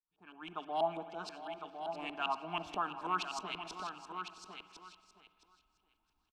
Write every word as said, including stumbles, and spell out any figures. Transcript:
You can read along with us, read along, and uh, we're going to start in verse six. Start in verse six.